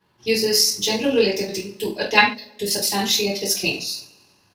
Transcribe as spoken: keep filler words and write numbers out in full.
uses general relativity to attempt to substantiate his claims.